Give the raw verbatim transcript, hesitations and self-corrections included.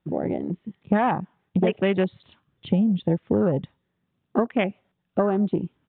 organs. Yeah. I guess like, they just change. They're fluid. Okay. O M G.